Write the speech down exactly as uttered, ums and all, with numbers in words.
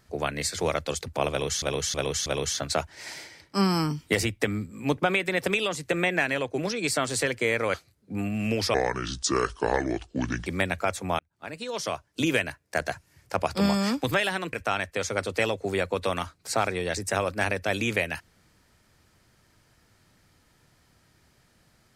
kuvan niissä suoratoistopalveluissansa. Mm. Ja sitten, mutta mä mietin, että milloin sitten mennään elokuun. Musiikissa on se selkeä ero, että musa... niin sit sä ehkä haluat kuitenkin mennä katsomaan ainakin osa livenä tätä tapahtumaa. Mm. Mutta meillähän on kertaan, että jos sä katsot elokuvia kotona, sarjoja, sit sä haluat nähdä jotain livenä.